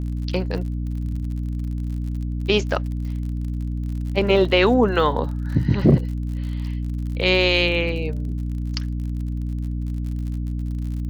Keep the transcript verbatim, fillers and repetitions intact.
Listo. En el D uno. eh,